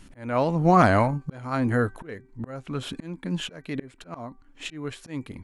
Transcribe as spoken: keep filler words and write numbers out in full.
And all the while, behind her quick, breathless, inconsecutive talk, she was thinking.